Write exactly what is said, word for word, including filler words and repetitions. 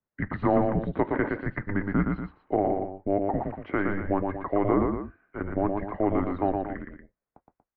Examples of stochastic methods are Markov chain Monte Carlo and Monte Carlo sampling.